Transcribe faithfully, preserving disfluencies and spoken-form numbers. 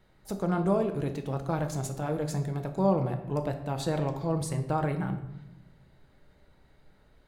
Conan Doyle yritti tuhatkahdeksansataayhdeksänkymmentäkolme lopettaa Sherlock Holmesin tarinan